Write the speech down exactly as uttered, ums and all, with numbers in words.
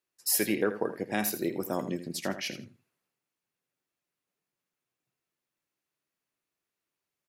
city airport capacity without new construction.